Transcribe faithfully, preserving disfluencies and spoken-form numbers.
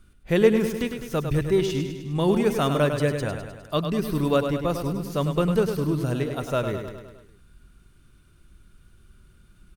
Hellenistic सभ्यतेशी मौर्य साम्राज्याच्या अगदी सुरुवातीपासून संबंध सुरू झाले असावेत.